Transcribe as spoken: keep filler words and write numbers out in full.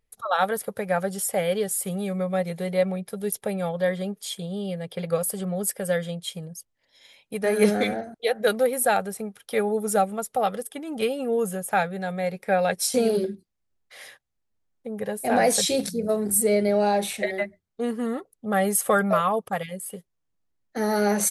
Palavras que eu pegava de série, assim, e o meu marido, ele é muito do espanhol da Argentina, que ele gosta de músicas argentinas. E daí ele Ah, ia dando risada, assim, porque eu usava umas palavras que ninguém usa, sabe, na América Latina. sim. É Engraçado, mais essa chique, vamos dizer, né? Eu acho, né? Uhum, mais formal, parece. Ah,